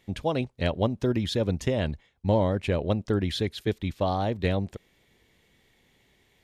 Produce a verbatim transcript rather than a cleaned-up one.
twenty at one thirty-seven ten. March at one thirty-six fifty-five, down